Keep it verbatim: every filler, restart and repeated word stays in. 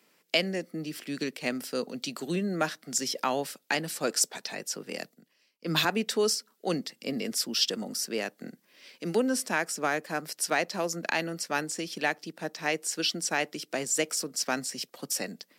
endeten die Flügelkämpfe und die Grünen machten sich auf, eine Volkspartei zu werden. Im Habitus und in den Zustimmungswerten. Im Bundestagswahlkampf zweitausendeinundzwanzig lag die Partei zwischenzeitlich bei sechsundzwanzig Prozent.